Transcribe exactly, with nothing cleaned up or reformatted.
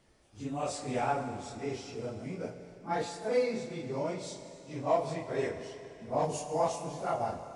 de nós criarmos neste ano ainda mais três milhões de novos empregos, de novos postos de trabalho.